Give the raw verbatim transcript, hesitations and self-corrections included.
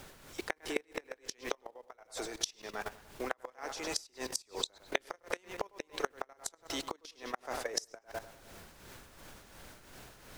I cantieri delle Agrigento Nuovo Palazzo del Cinema, una voragine silenziosa. Nel frattempo, dentro il palazzo antico il cinema fa festa.